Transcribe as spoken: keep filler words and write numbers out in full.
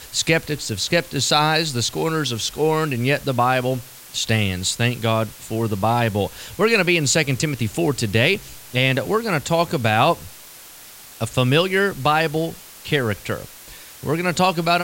Skeptics have skepticized, the scorners have scorned, and yet the Bible stands. Thank God for the Bible. We're going to be in Second Timothy four today, and we're going to talk about a familiar Bible character. We're going to talk about